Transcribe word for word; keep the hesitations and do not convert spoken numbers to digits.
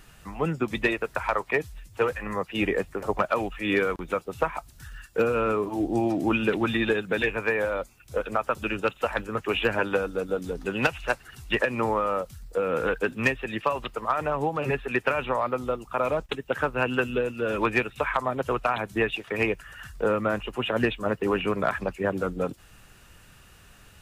منذ بداية التحركات سواء في رئاسة الحكومة أو في وزارة الصحة. أه واللي البلاغ هذا نعتقد وزارة الصحة لازم توجهها لنفسها، لأنه أه الناس اللي فاوضت معنا هما الناس اللي تراجعوا على القرارات اللي اتخذها وزير الصحة معناتها وتعهد بها شفهيا. أه ما نشوفوش علاش معناتها يوجهونا احنا في هذا